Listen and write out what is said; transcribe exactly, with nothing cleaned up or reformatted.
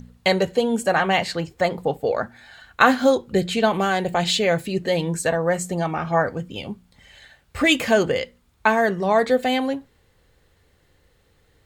and the things that I'm actually thankful for. I hope that you don't mind if I share a few things that are resting on my heart with you. Pre-COVID, our larger family,